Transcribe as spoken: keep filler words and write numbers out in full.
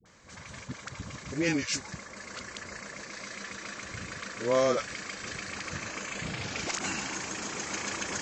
Rien n'échoue. Voilà.